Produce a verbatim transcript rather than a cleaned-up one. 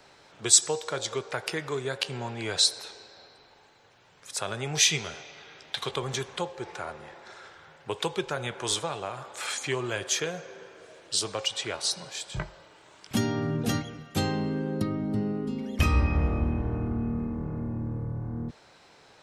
by spotkać Go takiego, jakim On jest. Wcale nie musimy, tylko to będzie to pytanie, bo to pytanie pozwala w fiolecie zobaczyć jasność.